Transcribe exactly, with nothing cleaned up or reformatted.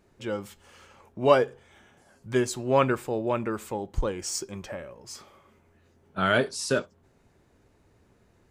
of what this wonderful, wonderful place entails. All right, so